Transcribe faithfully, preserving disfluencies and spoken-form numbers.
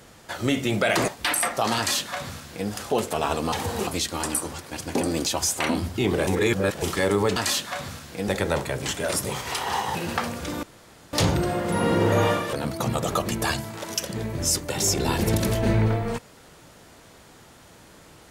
Meetingbe. Tamás, én hol találom a, a vizsgaanyagomat, mert nekem nincs asztalom. Imre, Imre, munkaerő vagy más. Én neked nem kell vizsgázni. Nem Kanada kapitány. Szuper Szilárd.